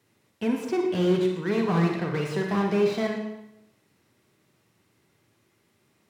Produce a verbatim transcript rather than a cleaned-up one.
Instant Age Rewind Eraser Foundation.